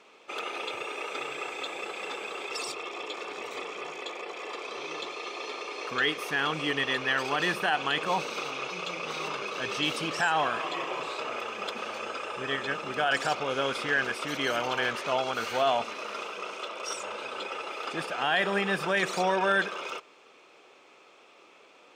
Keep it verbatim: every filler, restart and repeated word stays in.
Great sound unit in there. What is that, Michael? A G T Power. We got a couple of those here in the studio. I want to install one as well. Just idling his way forward.